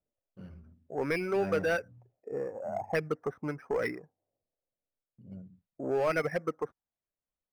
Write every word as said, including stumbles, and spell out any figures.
ومنه أيوة. بدأت أحب التصميم شوية، وأنا بحب التصميم